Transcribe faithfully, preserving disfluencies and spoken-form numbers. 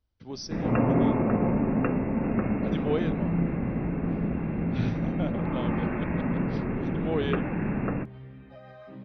Você animou ele, mano. Não, animou ele.